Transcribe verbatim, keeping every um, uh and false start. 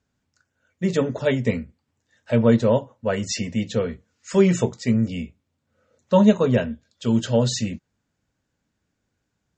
呢種規定係為咗維持秩序、恢復正義。當一個人做錯事，